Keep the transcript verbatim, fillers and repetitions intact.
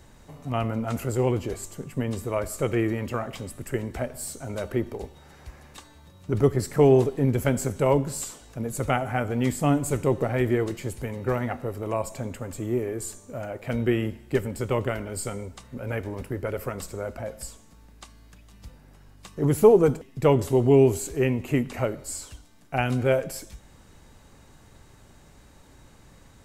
And I'm an anthrozoologist, which means that I study the interactions between pets and their people. The book is called In Defense of Dogs, and it's about how the new science of dog behaviour, which has been growing up over the last ten to twenty years, uh, can be given to dog owners and enable them to be better friends to their pets. It was thought that dogs were wolves in cute coats, and that